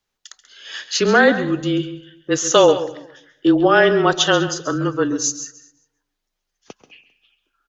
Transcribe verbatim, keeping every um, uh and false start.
She married Woody Purcell, a wine merchant and novelist.